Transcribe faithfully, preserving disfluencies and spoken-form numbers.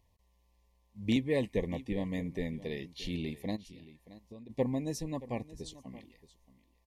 Vive alternativamente entre Chile y Francia, donde permanece una parte de su familia.